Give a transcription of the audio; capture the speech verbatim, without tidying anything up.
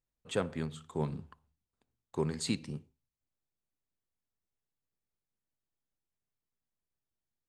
Champions con, con el City.